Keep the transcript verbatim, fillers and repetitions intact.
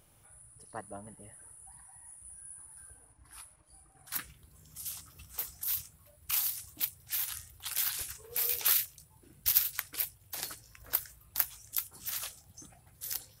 Cepat banget ya.